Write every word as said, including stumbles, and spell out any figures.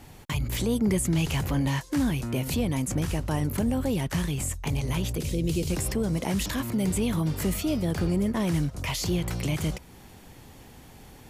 Ein pflegendes Make-up-Wunder. Neu, der vier in eins Make-up-Balm von L'Oréal Paris. Eine leichte, cremige Textur mit einem straffenden Serum für vier Wirkungen in einem. Kaschiert, glättet,